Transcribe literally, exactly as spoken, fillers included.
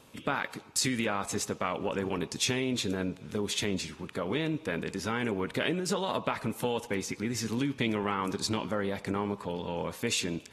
back to the artist about what they wanted to change, and then those changes would go in, then the designer would go, and there's a lot of back and forth basically. This is looping around, and it's not very economical or efficient.